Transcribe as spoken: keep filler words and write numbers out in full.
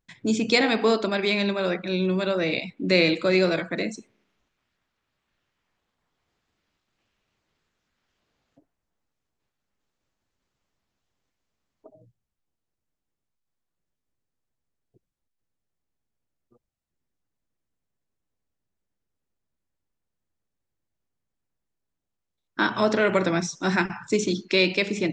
Ni siquiera me puedo tomar bien el número de, el número de, del código de referencia. Ah, otro reporte más. Ajá, sí, sí, qué, qué eficiente.